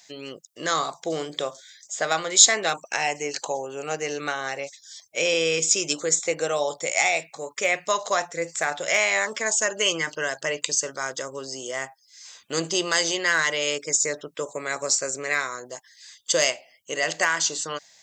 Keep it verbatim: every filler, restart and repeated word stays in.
Mm, no, appunto, stavamo dicendo eh, del coso, no? Del mare. E sì, di queste grotte. Ecco, che è poco attrezzato. Eh, anche la Sardegna però è parecchio selvaggia così, eh. Non ti immaginare che sia tutto come la Costa Smeralda. Cioè, in realtà ci sono